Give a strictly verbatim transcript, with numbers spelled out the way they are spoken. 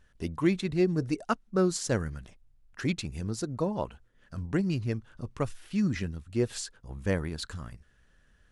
They greeted him with the utmost ceremony, treating him as a god, and bringing him a profusion of gifts of various kinds.